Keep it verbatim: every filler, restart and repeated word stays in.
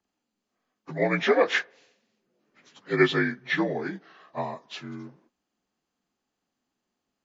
Good morning, church. It is a joy uh, to